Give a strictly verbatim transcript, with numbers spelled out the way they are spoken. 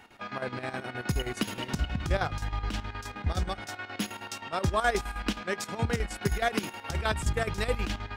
My man on the case. Yeah. My, my, my wife makes homemade spaghetti. I got Scagnetti.